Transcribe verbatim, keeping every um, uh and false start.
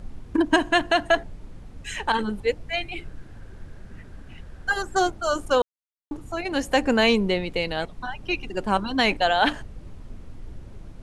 あの、絶対に、そうそうそうそう、そういうのしたくないんで、みたいな、パンケーキとか食べないから。